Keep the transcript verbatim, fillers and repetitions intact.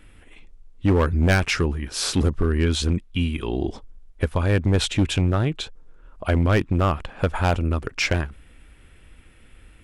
You are naturally as slippery as an eel. If I had missed you tonight, I might not have had another chance.